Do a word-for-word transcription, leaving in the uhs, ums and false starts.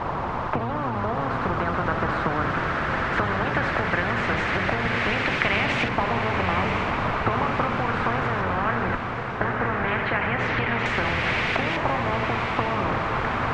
Cria um monstro dentro da pessoa. São muitas cobranças, o conflito cresce fora do normal, toma proporções enormes, compromete a respiração, compromete o sono.